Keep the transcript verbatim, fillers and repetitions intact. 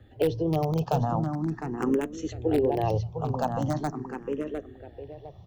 És d'una única nau, amb l'absis poligonal, amb capelles laterals.